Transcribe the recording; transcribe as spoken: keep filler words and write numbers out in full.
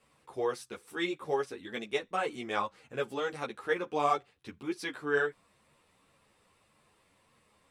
course, the free course that you're going to get by email, and have learned how to create a blog to boost your career.